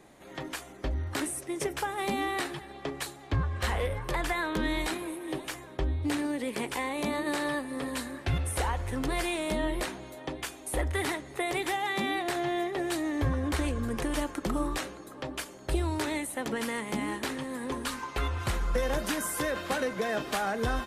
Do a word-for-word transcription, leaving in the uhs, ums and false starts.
उसने जो पाया हर अदा में नूर है आया, साथ मरे और सतहत्तर गाया। प्रेम तो रब को क्यों ऐसा बनाया, तेरा जिससे पड़ गया पाला।